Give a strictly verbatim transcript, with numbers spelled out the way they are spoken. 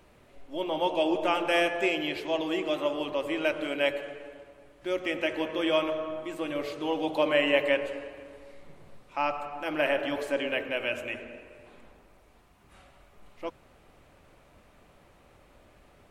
Vonna maga után, de tény és való, igaza volt az illetőnek. Történtek ott olyan bizonyos dolgok, amelyeket hát nem lehet jogszerűnek nevezni.